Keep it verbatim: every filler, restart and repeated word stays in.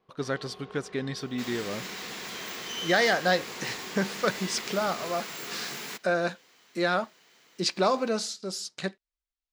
auch gesagt, dass Rückwärtsgehen nicht so die Idee war. Ja, ja, nein, völlig klar, aber äh, ja, ich glaube, dass, dass Cat